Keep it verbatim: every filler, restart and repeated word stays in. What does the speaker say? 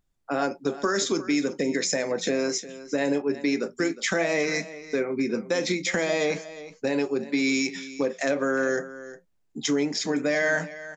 Uh, the first would be the finger sandwiches, then it would be the fruit tray, then it would be the veggie tray, then it would be whatever drinks were there.